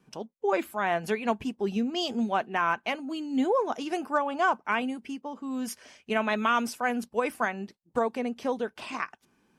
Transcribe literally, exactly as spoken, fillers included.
boyfriends or, you know, people you meet and whatnot. And we knew a lot, even growing up, I knew people whose, you know, my mom's friend's boyfriend broke in and killed her cat.